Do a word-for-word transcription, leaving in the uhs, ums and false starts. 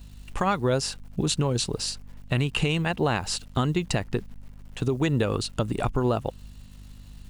Progress was noiseless, and he came at last, undetected, to the windows of the upper level.